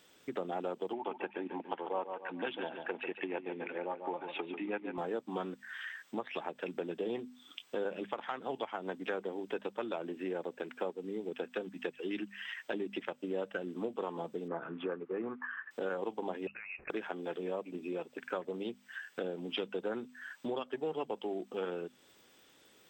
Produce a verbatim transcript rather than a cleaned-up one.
أيضا على ضرورة تفعيل مقررات اللجنة التنسيقية بين العراق والسعودية بما يضمن مصلحة البلدين. الفرحان أوضح أن بلاده تتطلع لزيارة الكاظمي وتهتم بتفعيل الاتفاقيات المبرمة بين الجانبين. ربما هي ريحة من الرياض لزيارة الكاظمي مجددا. مراقبون ربطوا